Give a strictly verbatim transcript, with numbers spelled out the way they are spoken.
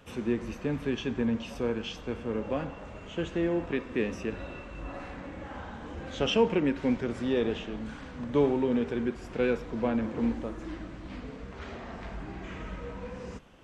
de existență, ieșit din închisoare și stă fără bani și ăștia i-au oprit pensie. Și așa au primit cu întârziere și două luni trebuie să trăiască cu bani împrumutați.